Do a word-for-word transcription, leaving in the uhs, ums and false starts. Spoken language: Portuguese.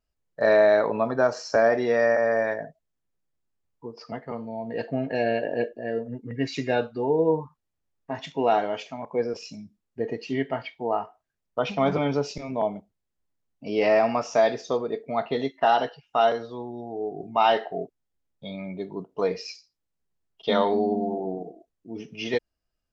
É, o nome da série é. Putz, como é que é o nome? É, com, é, é- é um investigador particular, eu acho que é uma coisa assim. Detetive particular. Eu acho que é mais ou menos assim o nome. E é uma série sobre com aquele cara que faz o, o Michael em The Good Place, que é Hum, o, o diretor.